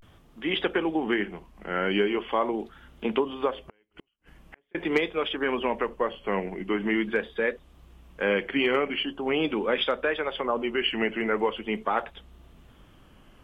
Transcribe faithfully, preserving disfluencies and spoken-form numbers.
vista pelo governo. É, e aí eu falo em todos os aspectos. Recentemente nós tivemos uma preocupação em dois mil e dezessete, é, criando, instituindo a Estratégia Nacional de Investimento em Negócios de Impacto,